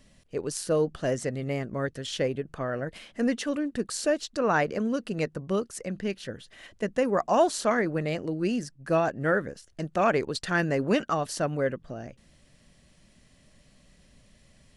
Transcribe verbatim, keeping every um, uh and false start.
It was so pleasant in Aunt Martha's shaded parlor, and the children took such delight in looking at the books and pictures that they were all sorry when Aunt Louise got nervous and thought it was time they went off somewhere to play.